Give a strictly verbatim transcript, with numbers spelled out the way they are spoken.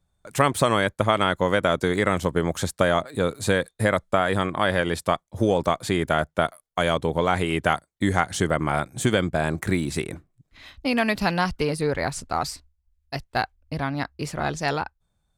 Trump sanoi, että hän aikoo vetäytyä Iran-sopimuksesta ja, ja se herättää ihan aiheellista huolta siitä, että ajautuuko Lähi-Itä yhä syvempään, syvempään kriisiin. Niin, no nythän nähtiin Syyriassa taas, että Iran ja Israel siellä